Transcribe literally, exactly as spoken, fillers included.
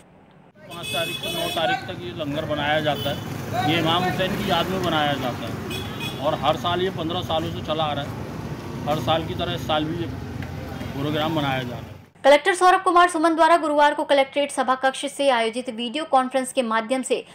पाँच तारीख से नौ तारीख तक ये लंगर बनाया जाता है। ये इमाम हुसैन की याद में बनाया जाता है और हर साल ये पंद्रह सालों से चला आ रहा है। हर साल की तरह इस साल भी ये प्रोग्राम मनाया जा रहा है। कलेक्टर सौरभ कुमार सुमन द्वारा गुरुवार को कलेक्ट्रेट सभा कक्ष से आयोजित वीडियो कॉन्फ्रेंस के माध्यम से